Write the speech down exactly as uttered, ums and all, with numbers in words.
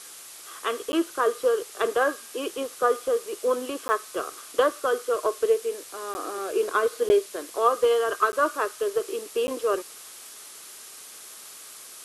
And is culture and does is culture the only factor? Does culture operate in uh, uh, in isolation, or there are other factors that impinge on